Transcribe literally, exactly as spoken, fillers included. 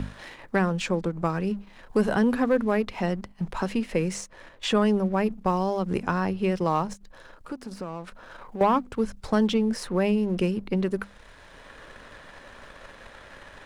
round-shouldered body, with uncovered white head and puffy face, showing the white ball of the eye he had lost, Kutuzov walked with plunging, swaying gait into the